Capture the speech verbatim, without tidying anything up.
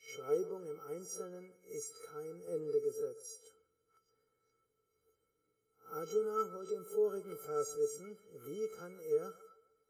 Schreibung im Einzelnen ist kein Ende gesetzt. Arjuna wollte im vorigen Vers wissen, wie kann er